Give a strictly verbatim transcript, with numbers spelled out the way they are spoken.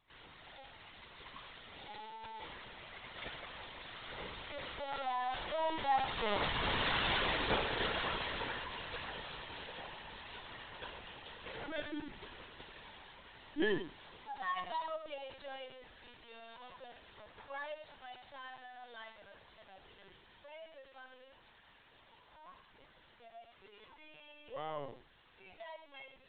Mm. I hope you enjoy this video. Subscribe to my channel, like and subscribe. Wow. See you guys in my